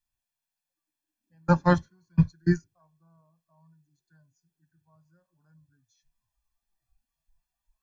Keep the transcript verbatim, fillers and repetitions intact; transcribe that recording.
In the first few centuries of the town's existence, it was a wooden bridge.